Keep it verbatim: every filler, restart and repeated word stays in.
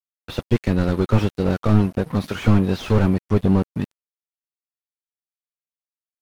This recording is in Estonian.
saab pikendada, kui kasutada kandekonstruktsioonides suuremaid puidumõõtmeid.